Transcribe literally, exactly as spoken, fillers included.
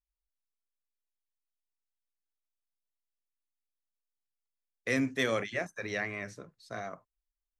En teoría serían eso. O sea,